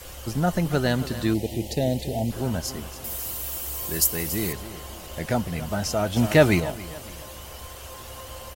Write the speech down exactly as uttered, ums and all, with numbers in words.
It was nothing for them to do but return to Andromacy. This they did, accompanied by Sergeant Kevion.